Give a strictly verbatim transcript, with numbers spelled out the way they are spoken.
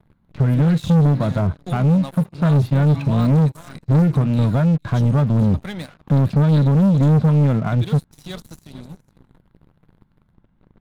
교리를 신고받아 반합산시한 종로 물 건너간 단일화 논의. 또 중앙일보는 윤석열 안철수